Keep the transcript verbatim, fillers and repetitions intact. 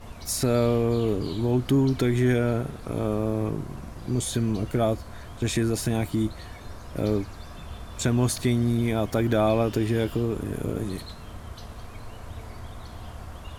z Voltu, takže uh, musím akorát řešit zase nějaký uh, přemostění a tak dále, takže jako uh,